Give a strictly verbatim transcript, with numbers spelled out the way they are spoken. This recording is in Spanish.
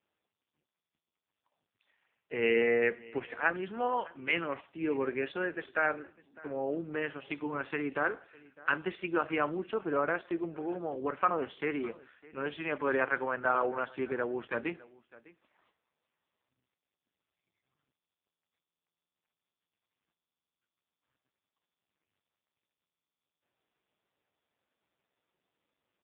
Eh, pues ahora mismo menos, tío, porque eso de estar como un mes o así con una serie y tal, antes sí que lo hacía mucho, pero ahora estoy un poco como huérfano de serie. No sé si me podrías recomendar alguna así que te guste a ti.